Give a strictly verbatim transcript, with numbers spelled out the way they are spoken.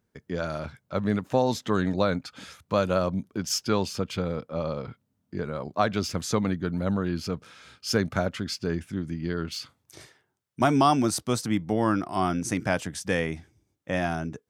Yeah, I mean, it falls during Lent, but, um, it's still such a, uh, you know I just have so many good memories of Saint Patrick's Day through the years. My mom was supposed to be born on Saint Patrick's Day, and